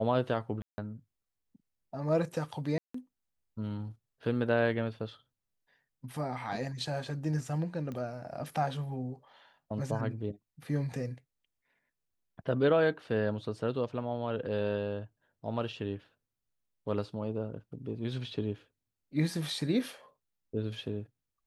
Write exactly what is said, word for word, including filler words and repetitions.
عمارة يعقوبيان. عمارة يعقوبيان. امم الفيلم ده جامد فشخ. ف يعني شا- شدني الصراحة، ممكن نبقى افتح اشوفه انصحك مثلا بيه. في يوم تاني. طب ايه رأيك في مسلسلات وافلام عمر آه... عمر الشريف، ولا اسمه ايه ده، يوسف الشريف. يوسف الشريف. يوسف الشريف.